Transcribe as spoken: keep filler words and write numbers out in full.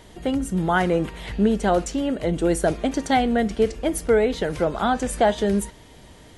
Things mining. Meet our team, enjoy some entertainment, get inspiration from our discussions.